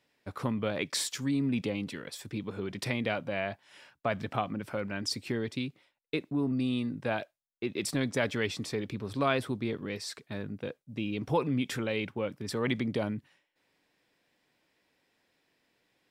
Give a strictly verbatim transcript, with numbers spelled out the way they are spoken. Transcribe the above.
Okumba extremely dangerous for people who are detained out there by the Department of Homeland Security, it will mean that it, it's no exaggeration to say that people's lives will be at risk, and that the important mutual aid work that is already being done